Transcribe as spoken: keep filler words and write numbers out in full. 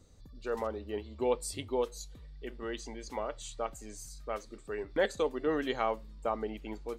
Germany again. He got he got a brace in this match. That is that's good for him. Next up, we don't really have that many things, but